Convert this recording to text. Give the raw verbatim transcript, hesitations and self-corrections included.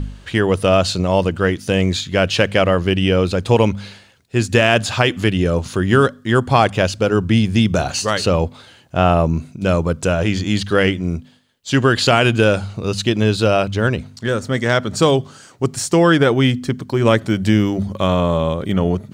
here with us and all the great things. You got to check out our videos. I told him his dad's hype video for your your podcast better be the best. Right. So um, no, but uh, he's he's great and super excited to let's get in his uh, journey. Yeah, let's make it happen. So with the story that we typically like to do, uh, you know, with